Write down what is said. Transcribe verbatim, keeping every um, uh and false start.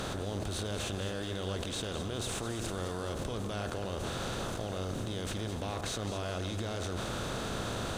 one possession there, you know, like you said, a missed free throw or a put back on a, on a, you know, if you didn't box somebody out, you guys are